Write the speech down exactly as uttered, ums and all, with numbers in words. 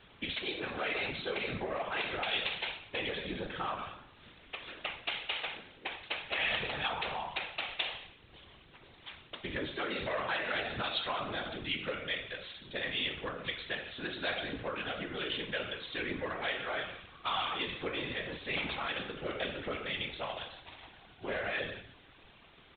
You steam them right in sodium borohydride, then just use a cup and an alcohol. Because sodium borohydride is not strong enough to deprotonate this to any important extent. So this is actually important enough. You really should know that sodium borohydride uh, is put in at the same time as the, pro as the protonating solvent. Whereas